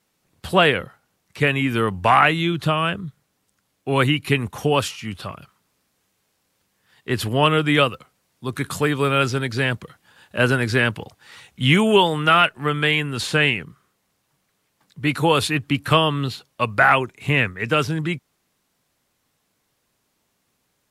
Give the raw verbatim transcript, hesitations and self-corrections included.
player can either buy you time or he can cost you time. It's one or the other. Look at Cleveland as an example. As an example, you will not remain the same because it becomes about him. It doesn't be